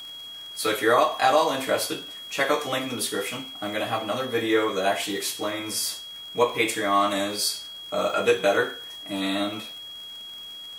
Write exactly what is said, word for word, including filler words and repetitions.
So if you're all, at all interested, check out the link in the description. I'm going to have another video that actually explains what Patreon is uh, a bit better, and